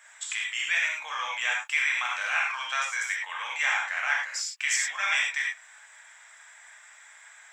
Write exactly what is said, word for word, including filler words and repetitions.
que viven en Colombia que demandarán rutas desde Colombia a Caracas, que seguramente